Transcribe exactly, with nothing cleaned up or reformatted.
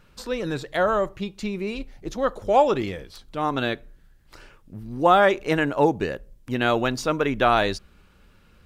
In this era of peak T V, it's where quality is. Dominic, why in an obit, you know, when somebody dies,